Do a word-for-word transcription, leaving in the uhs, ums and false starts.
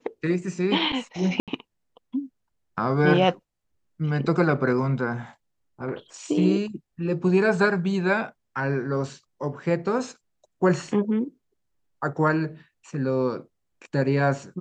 Sí, sí, sí. Sí. A ver, Ya, me toca la pregunta. A ver, sí. si le pudieras dar vida a los objetos, ¿cuál, s- Ujú. a cuál se lo darías